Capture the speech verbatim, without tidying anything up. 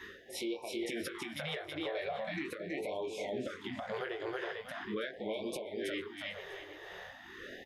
似係召集召集啲人過嚟啦，跟住就就講就點辦？佢哋咁樣嚟揀，每一個咁就係。